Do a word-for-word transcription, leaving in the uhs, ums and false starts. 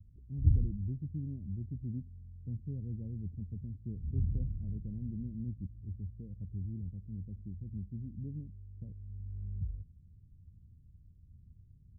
envie d'aller beaucoup plus loin, beaucoup plus vite, pensez à réserver votre entretien qui est offert avec un membre de mon équipe. Et sur ce, rappelez-vous, l'important n'est pas ce que vous faites, mais qui vous devenez. Ciao.